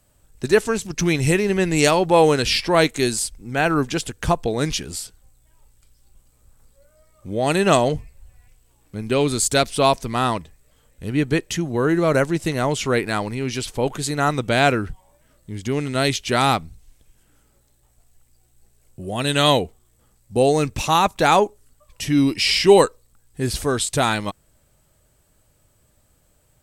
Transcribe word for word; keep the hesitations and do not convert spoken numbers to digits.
The difference between hitting him in the elbow and a strike is a matter of just a couple inches. one and oh. Mendoza steps off the mound. Maybe a bit too worried about everything else right now when he was just focusing on the batter. He was doing a nice job. one and oh. Bolin popped out to short his first time up.